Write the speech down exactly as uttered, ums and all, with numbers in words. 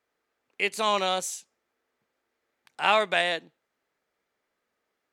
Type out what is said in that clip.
It's on us. Our bad.